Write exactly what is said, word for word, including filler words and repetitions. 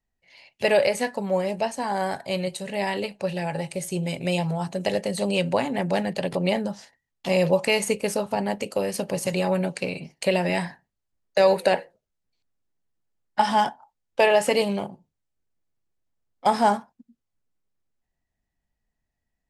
Pero esa como es basada en hechos reales, pues la verdad es que sí me, me llamó bastante la atención y es buena, es buena, te recomiendo. Eh, vos que decís que sos fanático de eso, pues sería bueno que, que la veas. Te va a gustar. Ajá, pero la serie no. Ajá.